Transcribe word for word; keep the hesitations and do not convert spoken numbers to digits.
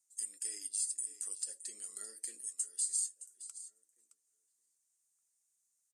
engaged in protecting American interests.